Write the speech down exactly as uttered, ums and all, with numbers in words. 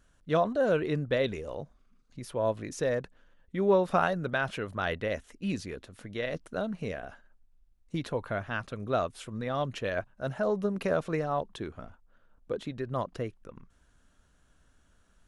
"Yonder in Balliol," he suavely said, "you will find the matter of my death easier to forget than here." He took her hat and gloves from the armchair and held them carefully out to her, but she did not take them.